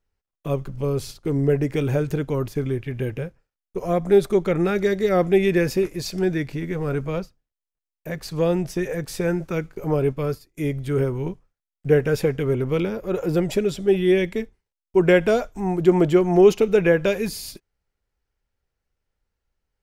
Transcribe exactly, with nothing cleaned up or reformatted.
आपके पास कोई medical health record से रिलेटेड डाटा है, तो आपने इसको करना क्या कि आपने ये जैसे इसमें देखिए कि हमारे पास एक्स वन से एक्स एन तक हमारे पास एक जो है वो डाटा सेट अवेलेबल है, और अजम्पशन उसमें ये है कि वो डाटा जो जो मोस्ट ऑफ द डाटा इस